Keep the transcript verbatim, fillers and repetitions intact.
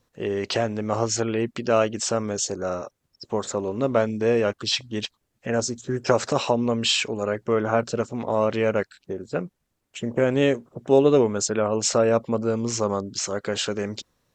E, kendimi hazırlayıp bir daha gitsem mesela spor salonuna, ben de yaklaşık bir en az iki üç hafta hamlamış olarak böyle her tarafım ağrıyarak geleceğim. Çünkü hani futbolda da bu, mesela halı saha yapmadığımız zaman biz arkadaşlar diyelim ki